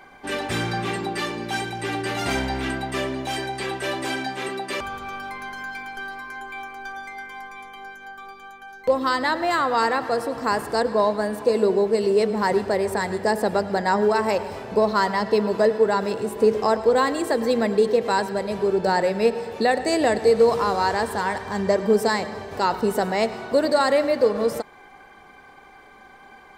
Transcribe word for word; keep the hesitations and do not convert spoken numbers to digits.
गोहाना में आवारा पशु खासकर गौवंश के लोगों के लिए भारी परेशानी का सबक बना हुआ है। गोहाना के मुगलपुरा में स्थित और पुरानी सब्जी मंडी के पास बने गुरुद्वारे में लड़ते लड़ते दो आवारा सांड अंदर घुस आए। काफी समय गुरुद्वारे में दोनों